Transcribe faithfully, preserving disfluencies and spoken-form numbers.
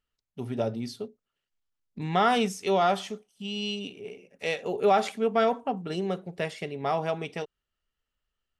duvidar disso. Mas eu acho que. É, eu, eu acho que meu maior problema com teste animal realmente é